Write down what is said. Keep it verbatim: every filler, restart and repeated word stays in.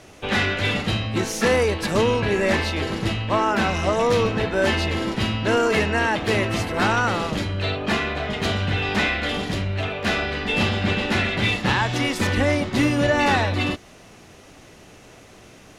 You say you told me that you wanna hold me, but you know you're not that strong. I just can't do it. I